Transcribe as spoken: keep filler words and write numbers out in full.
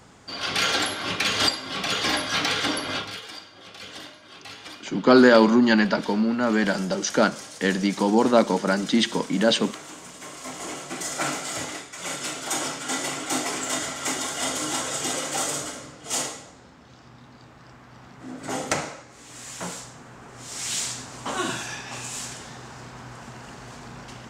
Sukaldea Urruñan eta komuna beran dauzkan Erdikobordako Frantzisko iraso